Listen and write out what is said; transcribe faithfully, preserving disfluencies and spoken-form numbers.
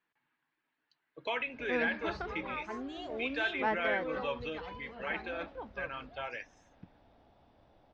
According to Eratosthenes, Beta Librae was observed to be brighter than Antares.